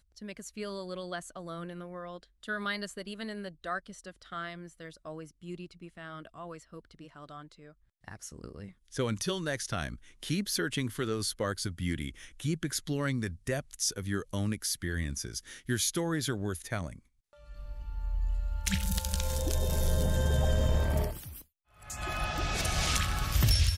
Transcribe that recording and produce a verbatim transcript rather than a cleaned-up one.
to make us feel a little less alone in the world, to remind us that even in the darkest of times, there's always beauty to be found, always hope to be held on to. Absolutely. So until next time, keep searching for those sparks of beauty. Keep exploring the depths of your own experiences. Your stories are worth telling.